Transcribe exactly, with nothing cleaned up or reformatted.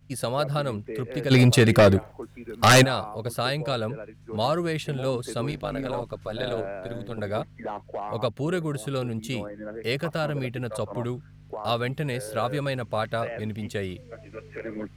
ఈ సమాధానం తృప్తి కలిగించేది కాదు. ఆయన ఒక సాయంకాలం మారువేషంలో సమీపాన గల ఒక పల్లెలో తిరుగుతుండగా ఒక పూర గుడిసెలో నుంచి ఏకతార మీటిన చప్పుడు, ఆ వెంటనే శ్రావ్యమైన పాట వినిపించాయి.